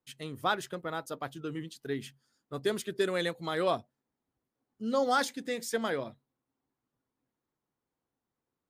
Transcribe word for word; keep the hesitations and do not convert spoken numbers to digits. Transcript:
em vários campeonatos a partir de dois mil e vinte e três. Não temos que ter um elenco maior? Não acho que tenha que ser maior.